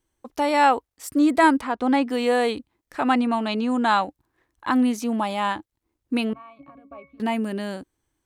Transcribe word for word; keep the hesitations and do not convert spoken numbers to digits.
सप्तायाव स्नि दान थाद'नाय गैयै खामानि मावनायनि उनाव आंनि जिउमाया मेंनाय आरो बायफ्लेनाय मोनो।